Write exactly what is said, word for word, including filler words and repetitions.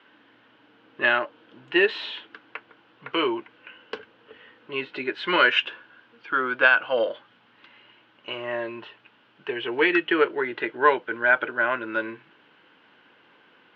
Now, this boot needs to get smushed through that hole. And there's a way to do it where you take rope and wrap it around and then